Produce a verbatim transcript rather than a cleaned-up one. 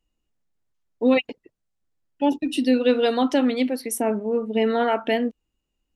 Ouais, je pense que tu devrais vraiment terminer parce que ça vaut vraiment la peine.